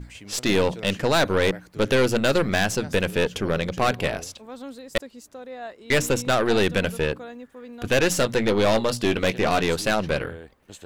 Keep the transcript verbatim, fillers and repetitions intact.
steal, and collaborate, but there is another massive benefit to running a podcast. I guess that's not really a benefit, but that is something that we all must do to make the audio sound better.